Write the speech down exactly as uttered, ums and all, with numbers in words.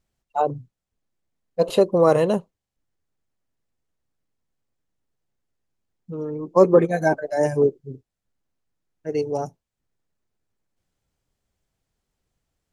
हाँ, अक्षय कुमार है ना। हम्म, बहुत बढ़िया गाना गाया है वो। अरे वाह।